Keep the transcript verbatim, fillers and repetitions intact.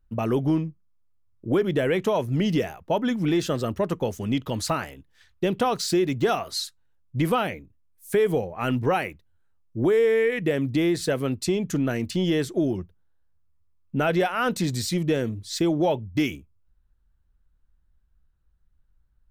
Balogun, wey be director of media, public relations and protocol for NIDCOM sign, dem tok say the girls, Divine, Favour and Bright, wey dem dey seventeen to nineteen years old, na their aunties deceive dem say work dey.